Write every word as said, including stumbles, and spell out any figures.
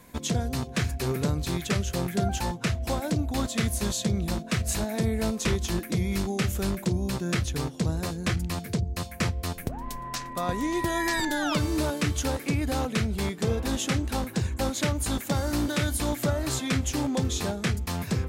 流浪几张双人床，换过几次信仰，才让戒指义无反顾的交换。把一个人的温暖转移到另一个的胸膛，让上次犯的错反省出梦想。